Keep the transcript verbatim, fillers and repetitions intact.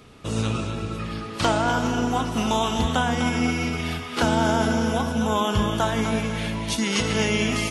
Tang ngoắc mòn tay, tang ngoắc mòn tay, chỉ thấy